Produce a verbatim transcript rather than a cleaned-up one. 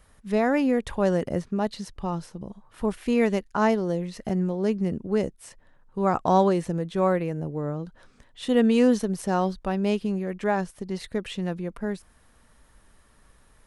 Vary your toilet as much as possible, for fear that idlers and malignant wits, who are always a majority in the world, should amuse themselves by making your dress the description of your person.